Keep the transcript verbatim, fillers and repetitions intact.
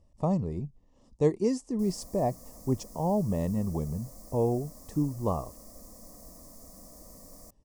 Finally, there is the respect which all men and women owe to love.